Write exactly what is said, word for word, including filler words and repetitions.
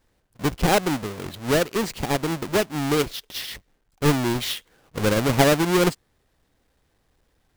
The Cabin Boys. What is Cabin? What niche or niche or whatever, however you want to